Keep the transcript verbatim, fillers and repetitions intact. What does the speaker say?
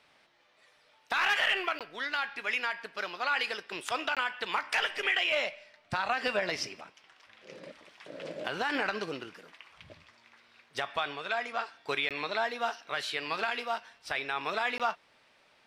தரகு என்பன் உள்நாட்டு வெளிநாட்டு பெரும் முதலாளிகளுக்கும் சொந்த நாட்டு மக்களுக்கும் இடையே தரகு வேலை செய்வான். அதுதான் நடந்து கொண்டிருக்கிறது. ஜப்பான் முதலாளி வா, கொரியன் முதலாளி வா, ரஷ்யன் முதலாளி வா, சைனா முதலாளி வா,